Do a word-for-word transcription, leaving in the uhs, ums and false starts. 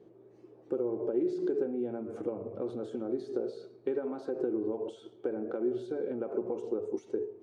Però el país que tenien enfront els nacionalistes era massa heterodox per encabir-se en la proposta de Fuster.